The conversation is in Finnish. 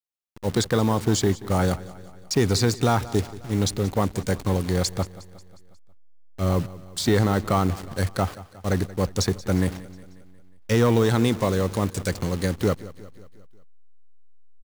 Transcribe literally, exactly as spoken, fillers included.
opiskelemaan fysiikkaa ja siitä se sitten lähti. Innostuin kvanttiteknologiasta. Siihen aikaan, ehkä parikymmentä vuotta sitten, niin ei ollut ihan niin paljon kvanttiteknologian työ.